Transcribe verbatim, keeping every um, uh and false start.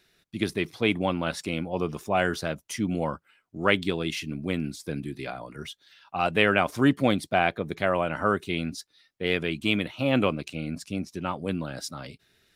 because they've played one less game, although the Flyers have two more regulation wins than do the Islanders. Uh, they are now three points back of the Carolina Hurricanes. They have a game in hand on the Canes. Canes did not win last night.